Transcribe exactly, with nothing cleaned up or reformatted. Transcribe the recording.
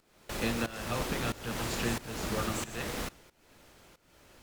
in uh, helping us demonstrate this Varnam today.